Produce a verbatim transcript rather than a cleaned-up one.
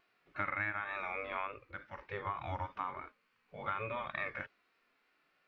carrera en la Unión Deportiva Orotava, jugando entre